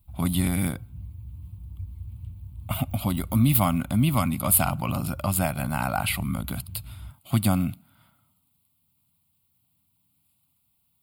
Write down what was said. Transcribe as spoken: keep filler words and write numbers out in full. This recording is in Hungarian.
hogy, hogy mi van, mi van igazából az, az ellenállásom mögött. Hogyan